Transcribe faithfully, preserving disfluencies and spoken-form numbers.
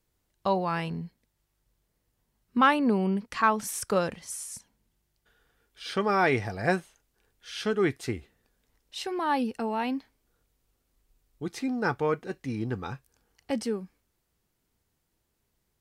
Owain. Mae nhw'n cael sgwrs. Shwmai, Heledd. Shwd wyt ti? Shwmai, Owain. Wyt ti'n nabod y dyn yma? Ydw.